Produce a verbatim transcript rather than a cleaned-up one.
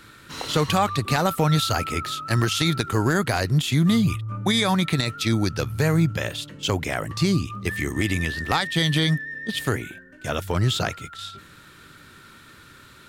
So talk to California Psychics and receive the career guidance you need. We only connect you with the very best, so guarantee if your reading isn't life-changing, it's free. California Psychics.